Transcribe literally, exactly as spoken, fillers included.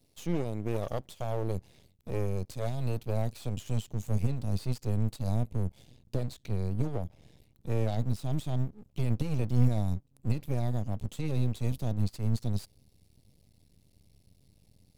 Syrien ved at optravle øh, terrornetværk, som så skulle forhindre i sidste ende terror på dansk øh, jord. Øh, Ahmed Samsam bliver en del af de her netværker, rapporterer hjem til efterretningstjenesterne.